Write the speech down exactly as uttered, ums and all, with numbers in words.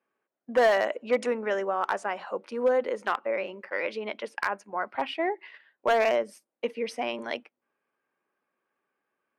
the "you're doing really well as I hoped you would" is not very encouraging. It just adds more pressure. Whereas if you're saying like,